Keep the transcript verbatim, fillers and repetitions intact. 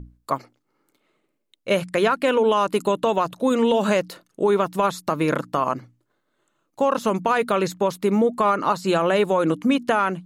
Ehkä jakelulaatikot ovat kuin lohet uivat vastavirtaan. Korson paikallispostin mukaan asialle ei voinut mitään